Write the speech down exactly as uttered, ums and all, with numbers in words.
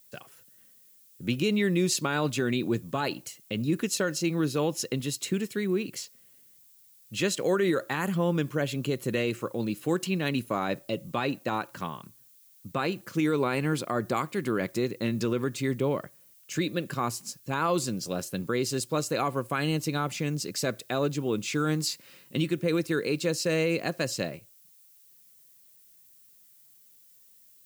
stuff. Begin your new smile journey with Byte, and you could start seeing results in just two to three weeks. Just order your at-home impression kit today for only fourteen ninety-five at byte dot com. Byte clear liners are doctor-directed and delivered to your door. Treatment costs thousands less than braces, plus they offer financing options, accept eligible insurance, and you could pay with your H S A, F S A.